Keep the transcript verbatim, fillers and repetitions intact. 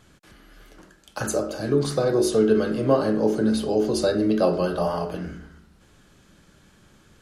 Als Abteilungsleiter sollte man immer ein offenes Ohr für seine Mitarbeiter haben.